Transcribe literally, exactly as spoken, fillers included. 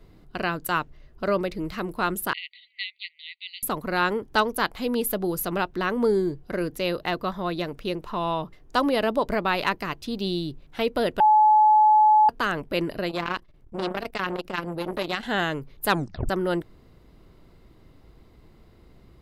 ราวจับรวมไปถึงทำความสะอาดอย่างน้อยวันละสองครั้งต้องจัดให้มีสบู่สำหรับล้างมือหรือเจลแอลกอฮอล์อย่างเพียงพอต้องมีระบบระบายอากาศที่ดีให้เปิดหน้าต่างเป็นระยะมีมาตรการในการเว้นระยะห่างจำจำนวน